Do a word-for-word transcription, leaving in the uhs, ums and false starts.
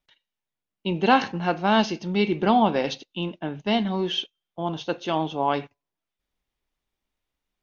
Yn Drachten hat woansdeitemiddei brân west yn in wenhûs oan de Stasjonswei.